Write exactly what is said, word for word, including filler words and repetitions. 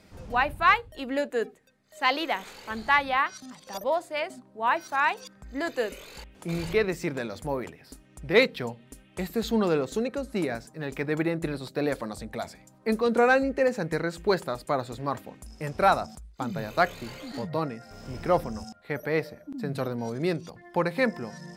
Wi-Fi y Bluetooth. Salidas, pantalla, altavoces, Wi-Fi, Bluetooth. ¿Y qué decir de los móviles? De hecho, este es uno de los únicos días en el que deberían tener sus teléfonos en clase. Encontrarán interesantes respuestas para su smartphone. Entradas, pantalla táctil, botones, micrófono, G P S, sensor de movimiento. Por ejemplo,